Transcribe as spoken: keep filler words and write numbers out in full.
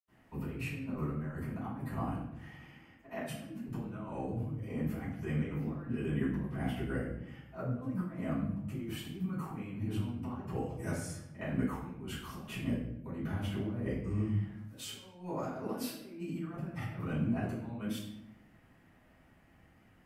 elevation of an American icon. As people know, in fact, they may have learned it in your book, Pastor Greg, uh, Billy Graham gave Steve McQueen his own Bible. Yes. And McQueen was clutching it when he passed away. Mm-hmm. So uh, let's say you're up in heaven at the moment.